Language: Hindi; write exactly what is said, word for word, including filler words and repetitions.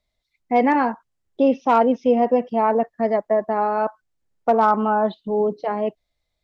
है ना, कि सारी सेहत का ख्याल रखा जाता था। परामर्श हो चाहे